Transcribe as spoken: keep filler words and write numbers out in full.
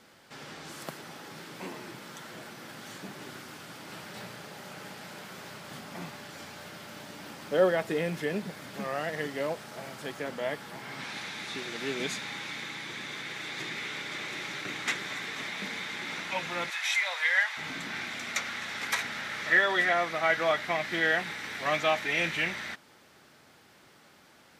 There we got the engine. Alright, here you go. I'll take that back. See if we can do this. Open up the shield here. Here we have the hydraulic pump here. Runs off the engine.